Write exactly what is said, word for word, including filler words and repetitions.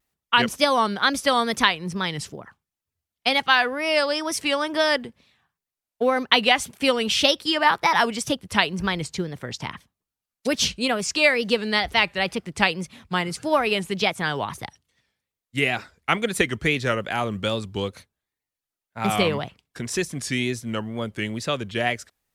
I'm yep. still on I'm still on the Titans minus four. And if I really was feeling good, or I guess feeling shaky about that, I would just take the Titans minus two in the first half. Which, you know, is scary given that fact that I took the Titans minus four against the Jets and I lost that. Yeah. I'm going to take a page out of Alan Bell's book. And um, stay away. Consistency is the number one thing. We saw the Jags